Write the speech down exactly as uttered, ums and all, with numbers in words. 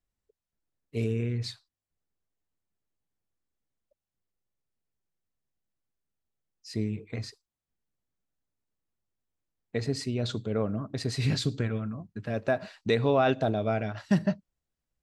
Eso. Sí, es, ese sí ya superó, ¿no? Ese sí ya superó, ¿no? Está- está- dejó alta la vara.